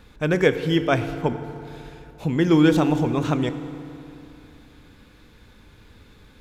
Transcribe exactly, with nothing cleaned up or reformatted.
แล้วถ้าเกิดพี่ไปผมผมไม่รู้ด้วยซ้ำว่าผมต้องทำยัง